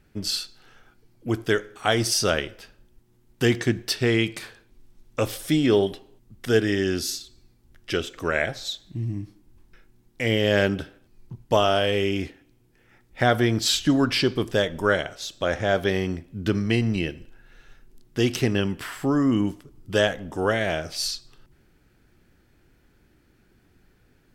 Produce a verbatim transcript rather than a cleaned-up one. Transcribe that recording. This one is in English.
with their eyesight, they could take a field that is just grass, mm-hmm. and by having stewardship of that grass, by having dominion, they can improve that grass